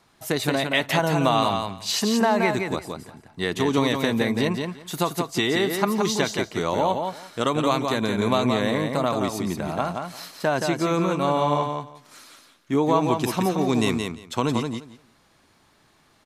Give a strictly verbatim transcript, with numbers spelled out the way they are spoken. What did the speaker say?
세션의 애타는 마음 신나게 듣고 왔습니다. 예, 조우종의 에프엠 댕진 추석 특집 삼 부 시작했고요. 여러분과 함께하는 음악여행 떠나고 있습니다. 자, 지금은 어 요거 한번 볼게요. 삼오구구 님. 저는 이